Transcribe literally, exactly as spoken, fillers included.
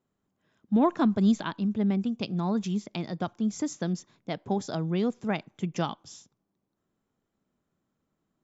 More companies are implementing technologies and adopting systems that pose a real threat to jobs.